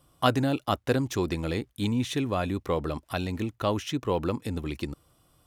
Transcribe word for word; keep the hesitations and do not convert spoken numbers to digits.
അതിനാൽ അത്തരം ചോദ്യങ്ങളെ ഇനീഷ്യൽ വാല്യൂ പ്രോബ്ലം അല്ലെങ്കിൽ കൗഷി പ്രോബ്ലം എന്ന് വിളിക്കുന്നു.